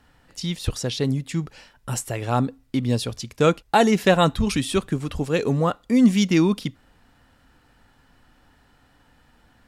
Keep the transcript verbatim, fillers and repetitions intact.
sur sa chaîne YouTube, Instagram et bien sûr TikTok. Allez faire un tour, je suis sûr que vous trouverez au moins une vidéo qui